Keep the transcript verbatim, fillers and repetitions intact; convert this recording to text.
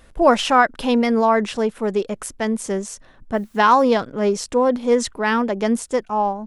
Poor Sharp came in largely for the expenses, but valiantly stood his ground against it all.